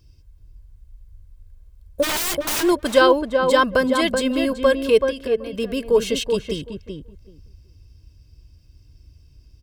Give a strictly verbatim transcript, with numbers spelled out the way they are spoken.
उ'नें अनउपजाऊ जां बंजर जिमीं उप्पर खेती करने दी बी कोशश कीती।